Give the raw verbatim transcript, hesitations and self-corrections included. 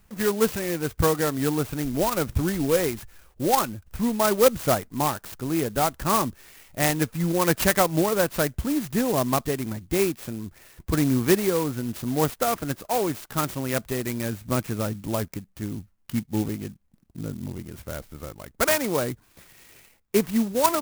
If you're listening to this program, you're listening one of three ways. One, through my website, mark scalia dot com. And if you want to check out more of that site, please do. I'm updating my dates and putting new videos and some more stuff, and it's always constantly updating as much as I'd like it to keep moving it, not moving as fast as I'd like. But anyway, if you want to